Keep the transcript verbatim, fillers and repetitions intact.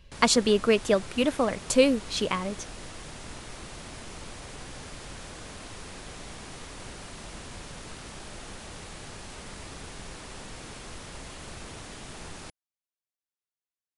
I shall be a great deal beautifuler too, she added.